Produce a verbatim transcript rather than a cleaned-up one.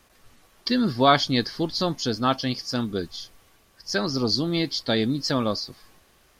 Tym właśnie twórcą przeznaczeń chcę być. Chcę zrozumieć tajemnicę losów.